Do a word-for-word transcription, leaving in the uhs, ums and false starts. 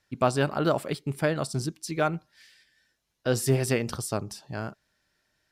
Die basieren alle auf echten Fällen aus den siebzigern. Äh, sehr, sehr interessant, ja.